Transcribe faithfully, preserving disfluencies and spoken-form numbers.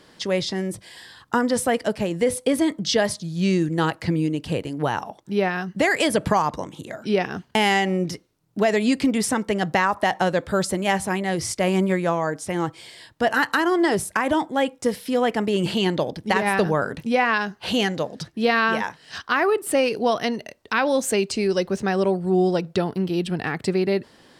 situations, I'm just like, okay, this isn't just you not communicating well. Yeah. There is a problem here. Yeah. And whether you can do something about that other person, yes, I know, stay in your yard, stay on. But I, I don't know. I don't like to feel like I'm being handled. That's yeah. the word. Yeah. Handled. Yeah. Yeah. I would say, well, and I will say too, like with my little rule, like don't engage when activated.